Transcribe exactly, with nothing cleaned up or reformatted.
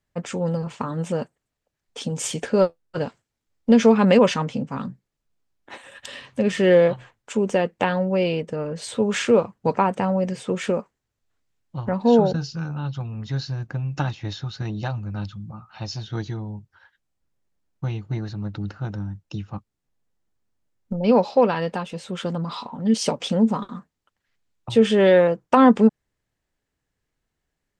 住那个房子挺奇特的，那时候还没有商品房，那个是啊住在单位的宿舍，我爸单位的宿舍。哦，然后宿舍是那种就是跟大学宿舍一样的那种吗？还是说就会会有什么独特的地方？没有后来的大学宿舍那么好，那是小平房，哦就是当然不用